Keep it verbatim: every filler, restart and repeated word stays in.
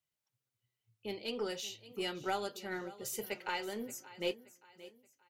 In English, the umbrella term Pacific Islands may